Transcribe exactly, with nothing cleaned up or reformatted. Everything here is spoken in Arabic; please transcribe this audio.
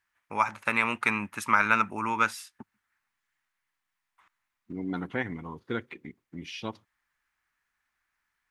وواحدة تانية ممكن تسمع اللي أنا باقوله بس. ما أنا فاهم، أنا قُلت لك مش شرط.